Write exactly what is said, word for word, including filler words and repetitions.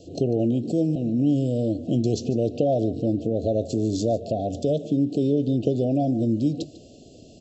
cronică, nu e îndestulătoare pentru a caracteriza cartea, fiindcă eu dintotdeauna am gândit